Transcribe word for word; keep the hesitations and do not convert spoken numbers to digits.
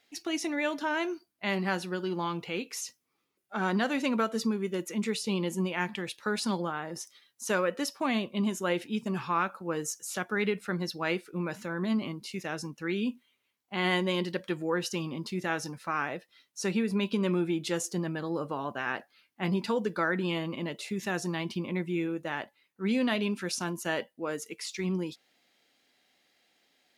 takes place in real time and has really long takes. Uh, another thing about this movie that's interesting is in the actors' personal lives. So at this point in his life, Ethan Hawke was separated from his wife, Uma Thurman, in two thousand three, and they ended up divorcing in two thousand five. So he was making the movie just in the middle of all that. And he told The Guardian in a two thousand nineteen interview that reuniting for Sunset was extremely